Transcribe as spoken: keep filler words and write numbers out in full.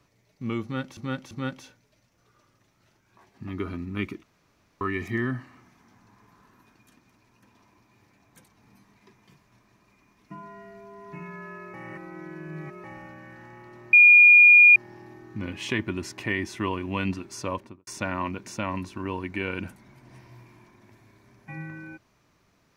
movement, movement, movement. I'm going to go ahead and make it for you here. The shape of this case really lends itself to the sound. It sounds really good.